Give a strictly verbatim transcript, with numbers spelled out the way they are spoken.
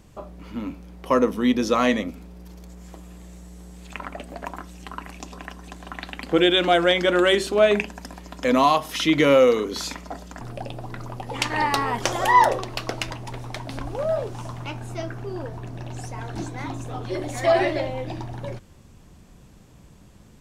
part of redesigning. Put it in my Rain Gutter Raceway, and off she goes. That's so cool. Sounds nasty.